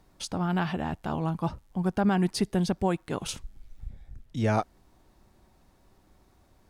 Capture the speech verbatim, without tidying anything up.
vähän nähdä, että ollaanko, onko tämä nyt sitten se poikkeus. Ja